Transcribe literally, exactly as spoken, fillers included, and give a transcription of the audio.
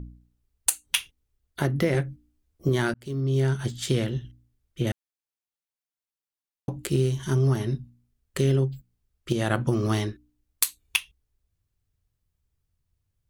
adek nyaki mia achiel piero ki ang'wen kelo piero abong'wen.